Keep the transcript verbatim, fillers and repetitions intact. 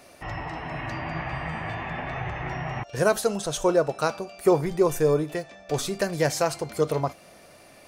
Γράψτε μου στα σχόλια από κάτω ποιο βίντεο θεωρείτε πως ήταν για εσάς το πιο τρομακτικό.